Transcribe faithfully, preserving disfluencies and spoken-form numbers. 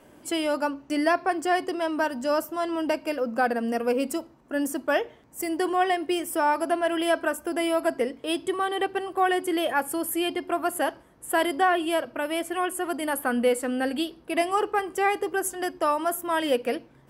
യോഗം ജില്ലാ പഞ്ചായത്ത് മെമ്പർ ജോസ്മോൻ മുണ്ടക്കൽ ഉദ്ഘാടനം നിർവഹിച്ചു. പ്രിൻസിപ്പൽ സിന്ധുമോൾ എം പി സ്വാഗതമരുളിയ പ്രസ്തുത യോഗത്തിൽ ഏറ്റുമാനൂരപ്പൻ കോളേജിലെ അസോസിയേറ്റ് പ്രൊഫസർ സരിത അയ്യർ പ്രവേശനോത്സവ ദിന സന്ദേശം നൽകി. Kidangoor panchayat president Thomas Maliyakkal,